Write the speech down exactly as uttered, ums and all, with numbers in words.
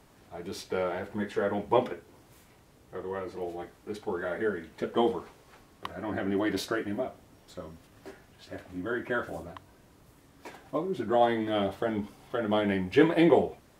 I just uh, have to make sure I don't bump it. Otherwise, it'll, like this poor guy here, he tipped over. But I don't have any way to straighten him up. So just have to be very careful of that. Well, there's a drawing uh, friend, friend of mine named Jim Engel.